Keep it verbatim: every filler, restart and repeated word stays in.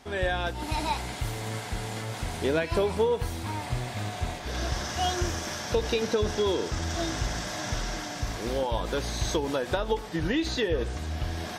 आज you like tofu? Cooking tofu. Wow, that's so nice. That looks delicious.